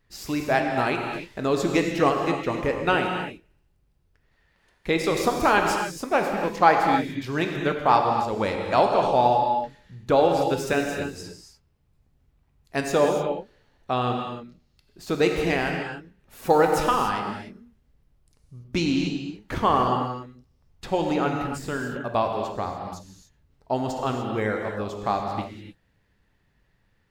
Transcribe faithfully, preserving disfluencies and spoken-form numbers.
sleep at night, and those who get drunk get drunk at night. Okay, so sometimes, sometimes people try to drink their problems away. Alcohol dulls the senses. And so, um, so they can, for a time, become totally unconcerned about those problems, almost unaware of those problems.